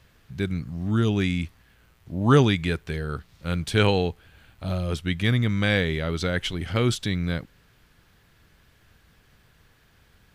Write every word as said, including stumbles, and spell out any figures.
didn't really, really get there until uh, it was beginning of May. I was actually hosting that